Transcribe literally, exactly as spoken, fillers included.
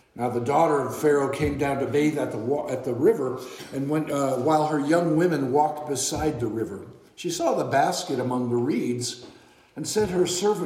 Now the daughter of Pharaoh came down to bathe at the wa- at the river, and when, uh, while her young women walked beside the river, she saw the basket among the reeds and said to her servant,